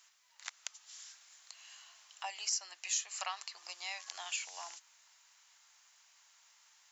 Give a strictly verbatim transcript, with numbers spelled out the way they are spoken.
алиса напиши франки угоняют нашу лампу